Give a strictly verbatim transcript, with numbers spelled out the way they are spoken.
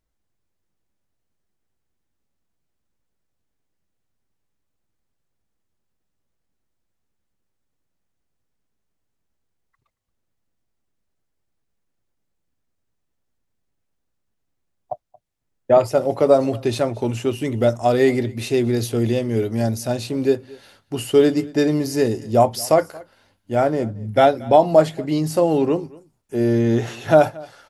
Ya sen o kadar muhteşem konuşuyorsun ki ben araya girip bir şey bile söyleyemiyorum. Yani sen şimdi bu söylediklerimizi yapsak yani ben bambaşka bir insan olurum. Ee, ya